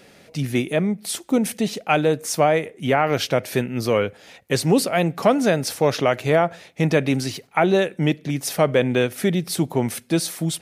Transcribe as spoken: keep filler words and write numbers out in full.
die W M zukünftig alle zwei Jahre stattfinden soll. Es muss ein Konsensvorschlag her, hinter dem sich alle Mitgliedsverbände für die Zukunft des Fußballs